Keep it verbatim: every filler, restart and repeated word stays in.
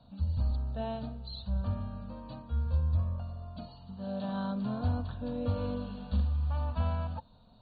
special, that I'm a creep.